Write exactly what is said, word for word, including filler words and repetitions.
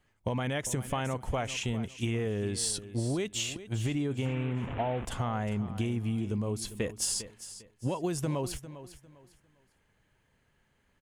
Well, my next well, and final next question, final question is, is, which video game all time gave you the most fits? What was the most...